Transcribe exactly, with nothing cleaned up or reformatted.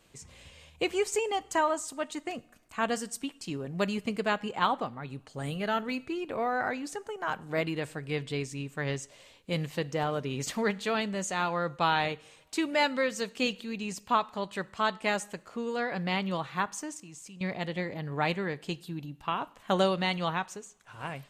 If you've seen it, tell us what you think. How does it speak to you? And what do you think about the album? Are you playing it on repeat, or are you simply not ready to forgive Jay-Z for his infidelities? We're joined this hour by two members of K Q E D's pop culture podcast, The Cooler, Emmanuel Hapsis. He's senior editor and writer of K Q E D Pop. Hello, Emmanuel Hapsis. Hi.